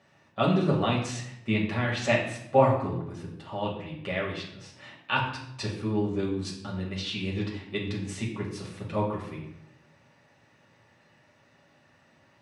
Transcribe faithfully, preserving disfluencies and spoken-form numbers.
Under the lights, the entire set sparkled with a tawdry garishness, apt to fool those uninitiated into the secrets of photography.